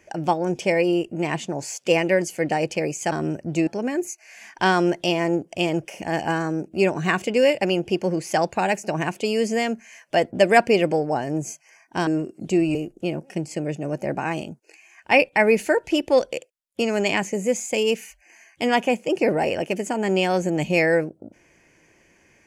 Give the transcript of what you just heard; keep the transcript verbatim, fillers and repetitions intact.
voluntary national standards for dietary um, supplements, um, and and uh, um, you don't have to do it. I mean, people who sell products don't have to use them, but the reputable ones um, do. You you know, consumers know what they're buying. I, I refer people, you know, when they ask, "Is this safe?" And like, I think you're right. Like, if it's on the nails and the hair,